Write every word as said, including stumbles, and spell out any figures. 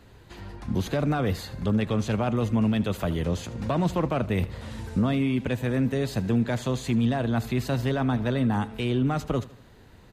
Buscar naves donde conservar los monumentos falleros. Vamos por parte. No hay precedentes de un caso similar en las fiestas de la Magdalena. El más próximo